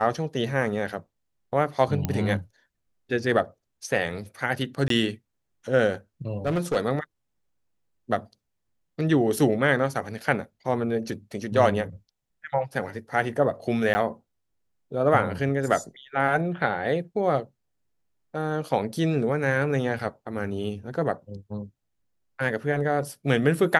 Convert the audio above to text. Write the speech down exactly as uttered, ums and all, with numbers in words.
ช้าช่วงตีห้าอย่างเงี้ยครับเพราะว่าพออืขึ้นไปถึงอ่ะมจะเจอแบบแสงพระอาทิตย์พอดีเอออืมแล้วมันสวยมากๆแบบมันอยู่สูงมากเนาะสามพันขั้นอ่ะพอมันจุดถึงจุดอืมยอดเนี้ยมองแสงพระอาทิตย์พระอาทิตย์ก็แบบคุ้มแล้วแล้วระหว่างอืมขึ้นก็จะแบบมีร้านขายพวกอ่าของกินหรือว่าน้ำอะไรเงี้ยครับประมาณนี้แล้วก็แบบอืม มากับเพื่อนก็เหมือนเป็นฝึก